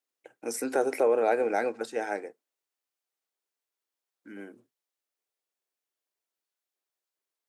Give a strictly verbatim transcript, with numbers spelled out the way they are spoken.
اصل انت هتطلع ورا العجب، العجب مفيهاش اي حاجه. مم.